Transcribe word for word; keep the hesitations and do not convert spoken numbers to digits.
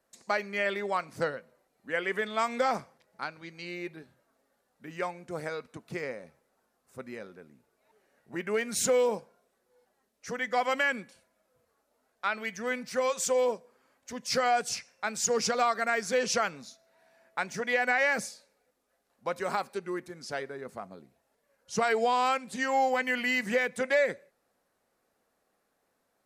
by nearly one-third. We are living longer, and we need the young to help to care for the elderly. We're doing so through the government, and we're doing so through church and social organizations, and through the N I S. But you have to do it inside of your family. So I want you, when you leave here today,